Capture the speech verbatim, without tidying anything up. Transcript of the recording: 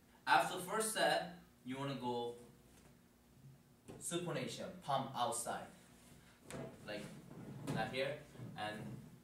After the first step, you want to go supination, palm outside, like that here, and